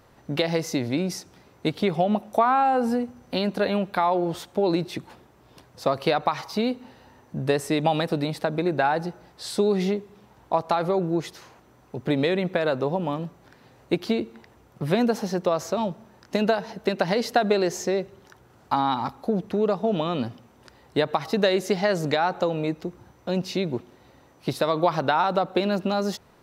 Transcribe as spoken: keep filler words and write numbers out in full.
guerras civis e que Roma quase entra em um caos político. Só que a partir desse momento de instabilidade surge Otávio Augusto, o primeiro imperador romano, e que, vendo essa situação, tenta, tenta restabelecer a cultura romana. E a partir daí se resgata o mito antigo, que estava guardado apenas nas